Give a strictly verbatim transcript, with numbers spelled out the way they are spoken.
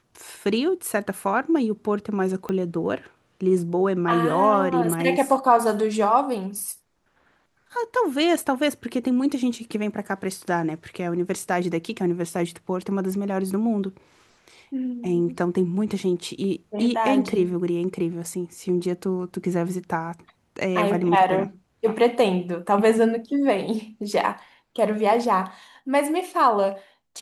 frio, de certa forma, e o Porto é mais acolhedor. Lisboa é maior e Ah, será que é mais. por causa dos jovens? Ah, talvez, talvez, porque tem muita gente que vem pra cá pra estudar, né? Porque a universidade daqui, que é a Universidade do Porto, é uma das melhores do mundo. É, Hum, Então tem muita gente. E, e é verdade. incrível, Guri, é incrível, assim. Se um dia tu, tu quiser visitar, é, Ah, eu vale muito a pena. quero. Eu pretendo. Talvez ano que vem já. Quero viajar. Mas me fala.